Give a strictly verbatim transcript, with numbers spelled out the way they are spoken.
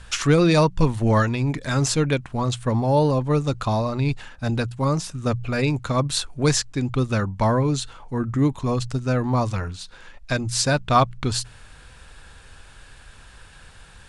Shrill yelp of warning answered at once from all over the colony, and at once the playing cubs whisked into their burrows or drew close to their mothers, and set up to